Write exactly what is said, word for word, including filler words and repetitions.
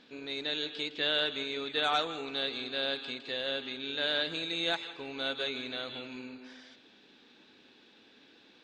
من الكتاب يدعون إلى كتاب الله ليحكم بينهم